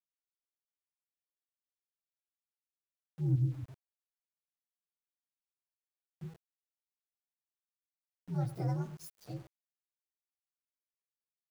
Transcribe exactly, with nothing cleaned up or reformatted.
Ortalama